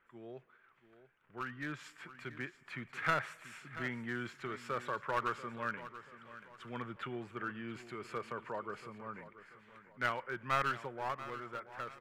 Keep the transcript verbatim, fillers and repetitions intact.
school, we're used to be, to tests being used to assess our progress in learning. It's one of the tools that are used to assess our progress in learning. Now, it matters a lot whether that test